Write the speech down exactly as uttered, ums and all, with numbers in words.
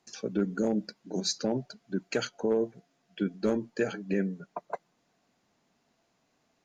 de Gand Gostant, de Kharkov, de Dantergem.